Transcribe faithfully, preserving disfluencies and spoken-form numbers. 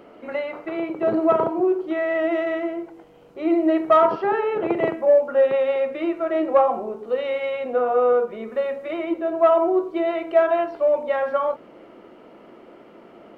Les filles de Noirmoutier, il n'est pas cher, il est bon blé. Vive les Noirmoutrines, vive les filles de Noirmoutier, car elles sont bien gentilles.